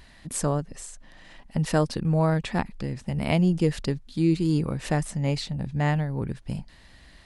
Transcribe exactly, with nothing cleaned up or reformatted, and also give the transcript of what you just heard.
saw this and felt it more attractive than any gift of beauty or fascination of manner would have been.